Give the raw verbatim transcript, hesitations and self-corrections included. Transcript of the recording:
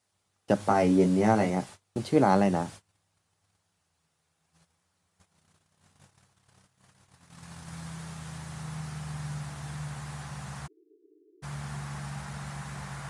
จะไปเย็นเนี้ยอะไรเงี้ยมันชื่อร้านอะไรนะ